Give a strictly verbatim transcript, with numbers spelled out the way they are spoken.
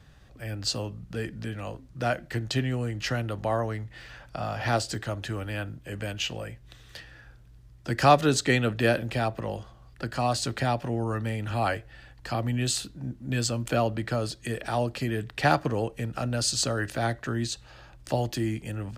And so they, you know, that continuing trend of borrowing uh, has to come to an end eventually. The confidence gain of debt and capital. The cost of capital will remain high. Communism failed because it allocated capital in unnecessary factories, faulty in